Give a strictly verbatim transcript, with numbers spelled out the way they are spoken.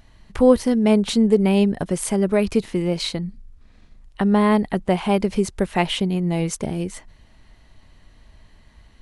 Porter mentioned the name of a celebrated physician, a man at the head of his profession in those days.